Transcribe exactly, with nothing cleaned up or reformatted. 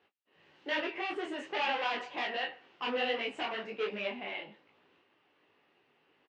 Now, because this is quite a large cabinet, I'm going to need someone to give me a hand.